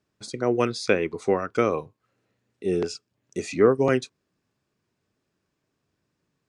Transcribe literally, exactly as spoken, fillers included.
last thing I want to say before I go is if you're going to